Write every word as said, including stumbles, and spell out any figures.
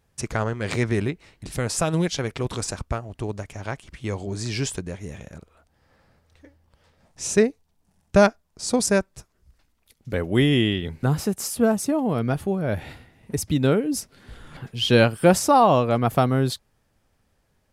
c'est quand même révélé. Il fait un sandwich avec l'autre serpent autour d'Akarak, et puis il y a Rosie juste derrière elle. Okay. C'est ta saucette. Ben oui. Dans cette situation, euh, ma foi, euh, éspineuse, je ressors euh, ma fameuse